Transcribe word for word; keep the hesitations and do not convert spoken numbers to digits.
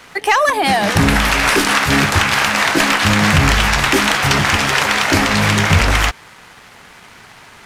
Callahan.